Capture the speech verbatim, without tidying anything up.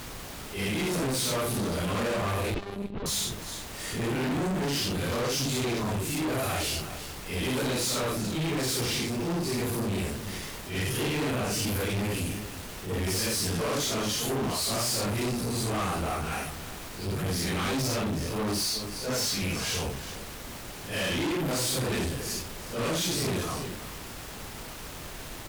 Ele stato da neue Arche. Menschen deutschen Telekom viel erreichen. Internetseiten, E-Mails verschicken und telefonieren. Regenerative Energie. Wir setzen in Deutschland Strom aus Wasser, Wind und Solaranlagen ein. So können Sie gemeinsam mit uns das Leben schon erleben, was verbindet. Deutsche Telekom.